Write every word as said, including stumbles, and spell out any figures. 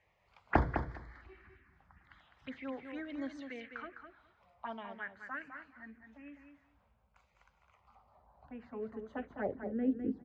If you're viewing this vehicle on our website, then please be sure to check out the latest